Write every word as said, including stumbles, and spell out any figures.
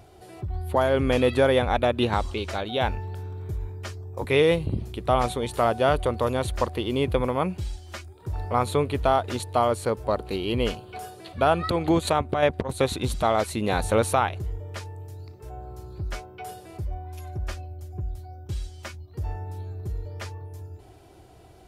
file manager yang ada di H P kalian. Oke, kita langsung install aja. Contohnya seperti ini teman-teman. Langsung kita install seperti ini dan tunggu sampai proses instalasinya selesai.